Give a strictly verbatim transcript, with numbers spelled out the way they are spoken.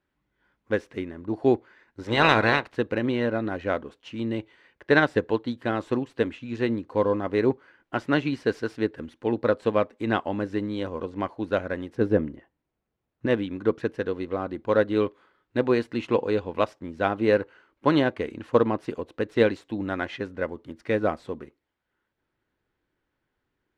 Ve stejném duchu zněla reakce premiéra na žádost Číny, která se potýká s růstem šíření koronaviru a snaží se se světem spolupracovat i na omezení jeho rozmachu za hranice země. Nevím, kdo předsedovi vlády poradil, nebo jestli šlo o jeho vlastní závěr po nějaké informaci od specialistů na naše zdravotnické zásoby.